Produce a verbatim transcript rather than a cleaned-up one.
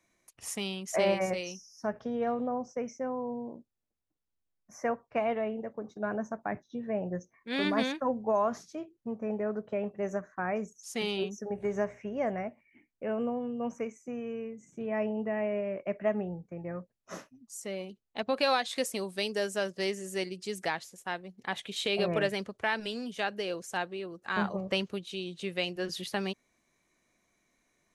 Sim, sei, É, sei. só que eu não sei se eu, se eu quero ainda continuar nessa parte de vendas. Por mais Uhum, que eu goste, entendeu, do que a empresa faz, porque sim. isso me desafia, né? Eu não, não sei se, se ainda é, é para mim, entendeu? Sei. É porque eu acho que assim, o vendas às vezes ele desgasta, sabe? Acho que chega, por É, exemplo, pra mim já deu, sabe? O, a- o uhum, tempo de, de vendas justamente.